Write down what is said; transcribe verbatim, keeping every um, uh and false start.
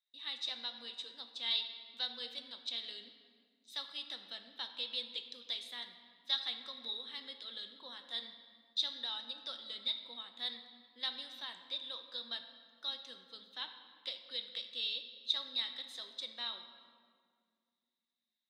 hai trăm ba mươi chuỗi ngọc trai và mười viên ngọc trai lớn. Sau khi thẩm vấn và kê biên tịch thu tài sản, Gia Khánh công bố hai mươi tội lớn của Hòa Thân. Trong đó những tội lớn nhất của Hòa Thân là mưu phản, tiết lộ cơ mật, coi thường vương pháp, cậy quyền cậy thế, trong nhà cất giấu chân bảo.